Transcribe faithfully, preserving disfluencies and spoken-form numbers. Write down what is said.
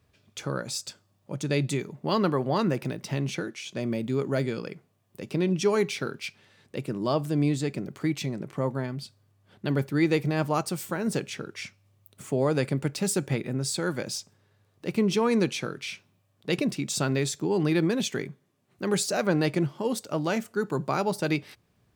Tourist. What do they do? Well, number one, they can attend church. They may do it regularly. They can enjoy church. They can love the music and the preaching and the programs. Number three, they can have lots of friends at church. Four, they can participate in the service. They can join the church. They can teach Sunday school and lead a ministry. Number seven, they can host a life group or Bible study.